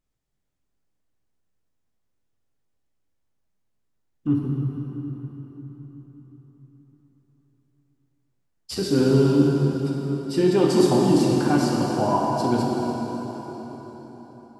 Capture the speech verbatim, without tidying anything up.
嗯哼。其实，其实就自从疫情开始的话，这个